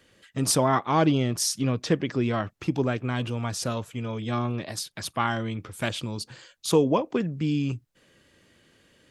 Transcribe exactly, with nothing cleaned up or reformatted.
And so our audience, you know, typically are people like Nigel and myself, you know, young, as, aspiring professionals. So what would be